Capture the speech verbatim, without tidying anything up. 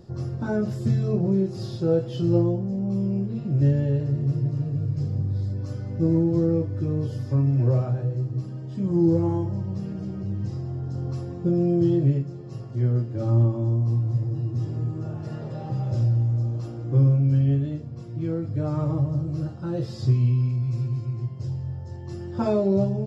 I'm filled with such loneliness. The world goes from right to wrong the minute you're gone. The minute you're gone, I see how long